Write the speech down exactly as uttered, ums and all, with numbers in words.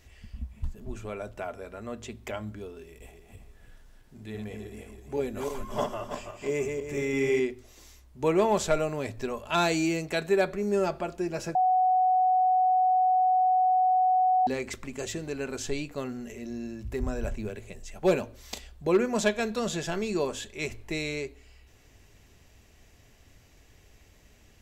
uso a la tarde, a la noche cambio de, de medio. Bueno, no, este, volvamos a lo nuestro. Ah, y en cartera premium, aparte de las la explicación del R C I con el tema de las divergencias. Bueno, volvemos acá entonces, amigos. Este